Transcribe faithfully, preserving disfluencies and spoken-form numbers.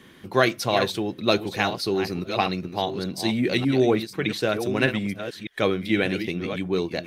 great ties yeah, to all local councils and the planning department. So you are you always pretty certain whenever you go and view anything that you will get